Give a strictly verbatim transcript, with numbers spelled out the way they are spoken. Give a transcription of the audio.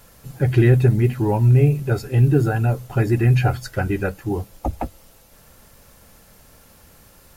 Erklärte Mitt Romney das Ende seiner Präsidentschaftskandidatur.